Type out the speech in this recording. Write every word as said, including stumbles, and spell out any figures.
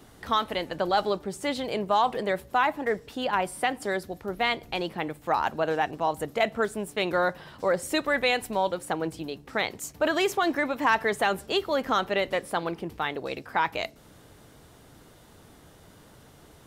confident that the level of precision involved in their five hundred P I sensors will prevent any kind of fraud, whether that involves a dead person's finger or a super advanced mold of someone's unique print. But at least one group of hackers sounds equally confident that someone can find a way to crack it.